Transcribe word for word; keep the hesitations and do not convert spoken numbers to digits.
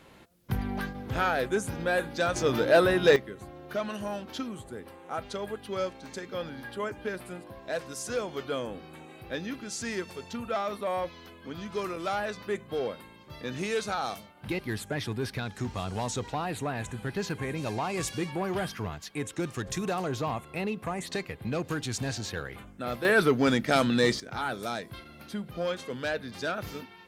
Hi, this is Magic Johnson of the L A Lakers, coming home Tuesday, October twelfth, to take on the Detroit Pistons at the Silverdome. And you can see it for two dollars off when you go to Elias Big Boy. And here's how. Get your special discount coupon while supplies last at participating Elias Big Boy restaurants. It's good for two dollars off any price ticket. No purchase necessary. Now there's a winning combination I like. Two points for Magic Johnson